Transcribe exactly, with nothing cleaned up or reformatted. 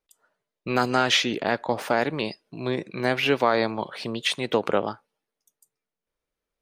На нашій екофермі ми не вживаємо хімічні добрива.